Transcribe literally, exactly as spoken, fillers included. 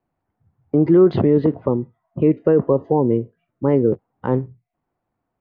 Includes music from Heatwave performing "My Girl" and